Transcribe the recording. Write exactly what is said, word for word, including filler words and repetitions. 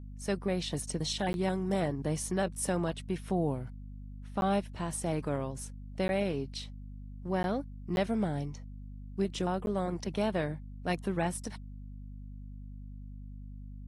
So gracious to the shy young men they snubbed so much before. Five passé girls, their age. Well, never mind. We'd jog along together, like the rest of